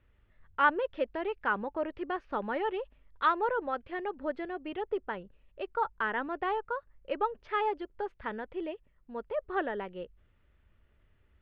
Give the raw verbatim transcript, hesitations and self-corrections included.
ଆମେ କ୍ଷେତରେ କାମ କରୁଥିବା ସମୟରେ ଆମର ମଧ୍ୟାହ୍ନ ଭୋଜନ ବିରତି ପାଇଁ ଏକ ଆରାମଦାୟକ ଏବଂ ଛାୟାଯୁକ୍ତ ସ୍ଥାନ ଥିଲେ ମୋତେ ଭଲ ଲାଗେ।